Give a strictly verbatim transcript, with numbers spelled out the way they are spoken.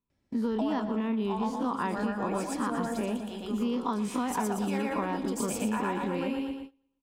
যদি আপোনাৰ নিৰ্দিষ্ট আৰ্থিক অৱস্থা আছে যিয়ে সঞ্চয় আৰু বিনিয়োগ কৰাটো কঠিন কৰি তোলে